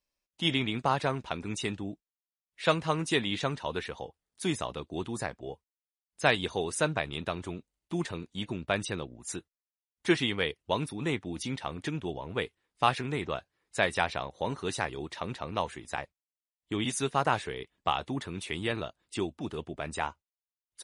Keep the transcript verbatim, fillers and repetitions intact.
第零零八章盘庚迁都。商汤建立商朝的时候，最早的国都在亳，在以后三百年当中，都城一共搬迁了五次。这是因为王族内部经常争夺王位，发生内乱，再加上黄河下游常常闹水灾，有一次发大水把都城全淹了，就不得不搬家。